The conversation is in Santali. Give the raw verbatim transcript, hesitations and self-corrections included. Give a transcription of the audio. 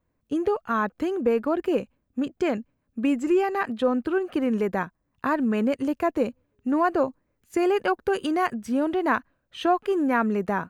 ᱤᱧ ᱫᱚ ᱟᱨᱛᱷᱤᱝ ᱵᱮᱜᱚᱨ ᱜᱮ ᱢᱤᱫᱴᱟᱝ ᱵᱤᱡᱽᱞᱤᱭᱟᱱᱟᱜ ᱡᱚᱱᱛᱨᱚᱧ ᱠᱤᱨᱤᱧ ᱞᱮᱫᱟ ᱟᱨ ᱢᱮᱱᱮᱫ ᱞᱮᱠᱟᱛᱮ ᱱᱚᱶᱟ ᱫᱚ ᱥᱮᱞᱮᱫ ᱚᱠᱛᱚ ᱤᱧᱟᱹᱜ ᱡᱤᱭᱚᱱ ᱨᱮᱱᱟᱜ ᱥᱚᱠ ᱤᱧ ᱧᱟᱢ ᱞᱮᱫᱟ ᱾